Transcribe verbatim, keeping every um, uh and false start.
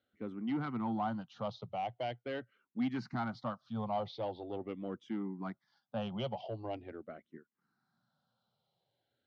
Because when you have an O-line that trusts a back back there, we just kind of start feeling ourselves a little bit more too. Like, hey, we have a home run hitter back here.